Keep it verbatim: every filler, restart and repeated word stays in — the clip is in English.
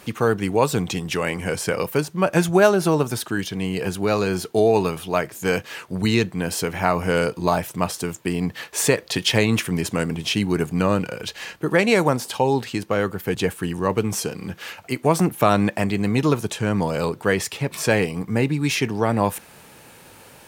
She probably wasn't enjoying herself as as well as all of the scrutiny, as well as all of like the weirdness of how her life must have been set to change from this moment, and she would have known it. But Raniere once told his biographer Jeffrey Robinson, it wasn't fun, and in the middle of the turmoil, Grace kept saying, maybe we should run off.